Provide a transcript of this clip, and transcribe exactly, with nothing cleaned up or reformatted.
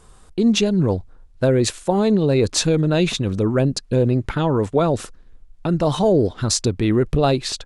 In general, there is finally a termination of the rent-earning power of wealth, and the whole has to be replaced.